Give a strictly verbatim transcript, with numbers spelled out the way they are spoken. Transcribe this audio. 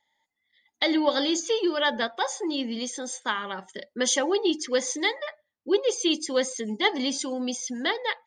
Alweɣlisi yura-d aṭas n yidlisen s taɛrabt, maca win yettwassnen, win i s-yettwassen d adlis iwumi semman